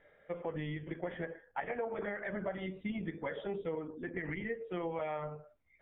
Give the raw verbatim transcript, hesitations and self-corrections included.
So for the, for the question, I don't know whether everybody sees the question, so let me read it. So uh,